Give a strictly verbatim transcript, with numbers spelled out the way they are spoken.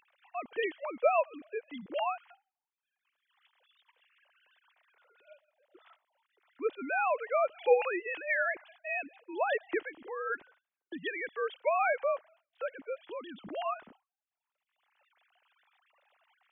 On page one thousand fifty-one. Listen now to God's holy, inerrant, and life-giving word, beginning at verse five of Second Thessalonians one.